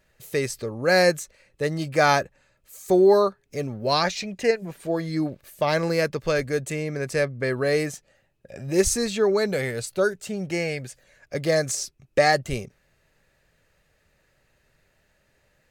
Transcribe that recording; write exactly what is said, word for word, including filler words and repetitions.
face the Reds. Then you got four in Washington before you finally have to play a good team in the Tampa Bay Rays. This is your window here. It's thirteen games against bad teams.